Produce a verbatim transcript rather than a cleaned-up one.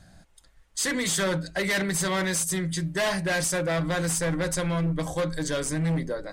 چه میشد اگر میتوانستیم که ده درصد اول ثروتمان به خود اجازه نمیدادند؟